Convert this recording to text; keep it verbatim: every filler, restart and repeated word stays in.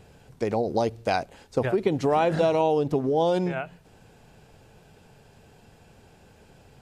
They don't like that. So yeah. if we can drive that all into one. Yeah.